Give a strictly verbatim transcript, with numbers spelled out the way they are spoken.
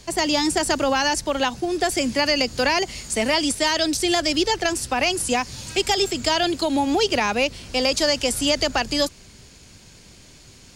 Las alianzas aprobadas por la Junta Central Electoral se realizaron sin la debida transparencia y calificaron como muy grave el hecho de que siete partidos